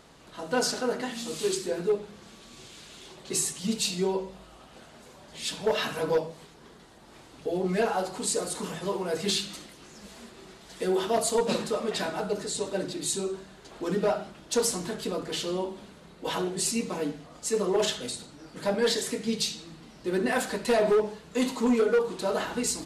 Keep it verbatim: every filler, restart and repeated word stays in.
haddaad shaqada ka xishooto istaahdo isgiijiyo shaqo xarago oo meel aad kursi aad isku ruxdo unaad heshi ee waxbaad soo barato ama jaamacad baad ka soo qalin jabiso waliba job centerkii baad gashado waxaa lagu sii baray sida loo shaqaysto marka meesha iska giiji dabadna afka taago cid kuu yeedho ku taada xafiis